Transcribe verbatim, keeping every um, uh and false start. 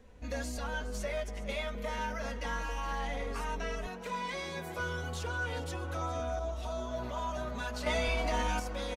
The sun sets in paradise. I'm at a payphone trying to go home. All of my chained ass